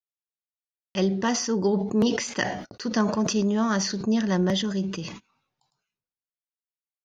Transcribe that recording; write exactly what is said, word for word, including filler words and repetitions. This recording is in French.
Elle passe au groupe mixte tout en continuant à soutenir la majorité.